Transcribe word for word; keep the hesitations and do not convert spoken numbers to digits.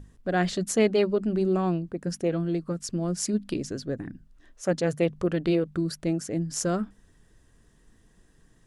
But I should say they wouldn't be long because they'd only got small suitcases with them, such as they'd put a day or two's things in, sir.